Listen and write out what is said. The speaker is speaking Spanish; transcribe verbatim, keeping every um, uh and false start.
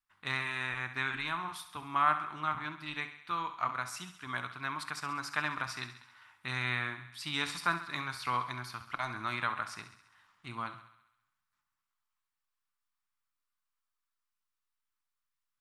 Eh, deberíamos tomar un avión directo a Brasil primero. Tenemos que hacer una escala en Brasil. Eh, sí, eso está en, en, nuestro, en nuestros planes, ¿no? Ir a Brasil. Igual.